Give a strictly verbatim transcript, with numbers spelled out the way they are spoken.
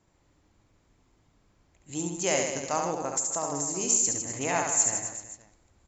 виндяй до того как стал известен реакция